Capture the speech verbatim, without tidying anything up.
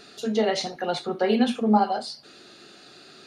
suggereixen que les proteïnes formades